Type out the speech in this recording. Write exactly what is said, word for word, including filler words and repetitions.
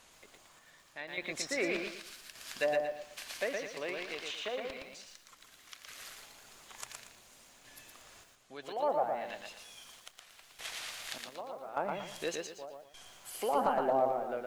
And you can see that basically it's shavings with larvae in it. And the larvae, this is what fly larvae look